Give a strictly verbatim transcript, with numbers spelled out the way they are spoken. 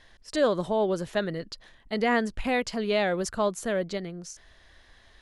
Still, the hall was effeminate, and Anne's père Tellier was called Sarah Jennings.